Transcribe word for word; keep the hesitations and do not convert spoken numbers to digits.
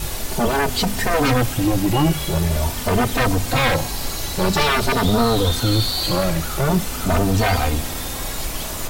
고관압 키트라고 불리기를 원해요. 어릴 때부터 여자옷을 입는 것을 좋아했던 남자아이.